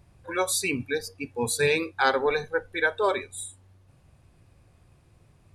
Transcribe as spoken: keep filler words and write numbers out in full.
Simples y poseen árboles respiratorios.